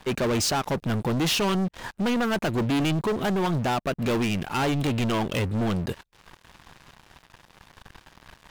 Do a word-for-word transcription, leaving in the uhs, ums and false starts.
ikaw ay sakop ng kondisyon, may mga tagubilin kung ano ang dapat gawin ayon kay Ginoong Edmund.